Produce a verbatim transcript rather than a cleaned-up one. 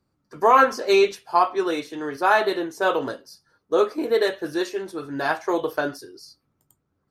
The Bronze Age population resided in settlements, located at positions with natural defenses.